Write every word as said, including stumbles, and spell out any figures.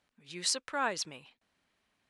You surprise me.